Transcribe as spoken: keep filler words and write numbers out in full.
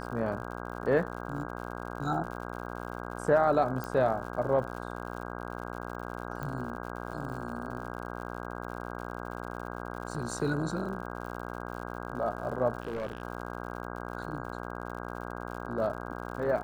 يعني ايه ها ساعة؟ لا مش ساعة، قربت. سلسلة مثلا؟ لا قربت برضه. خيط؟ لا. هي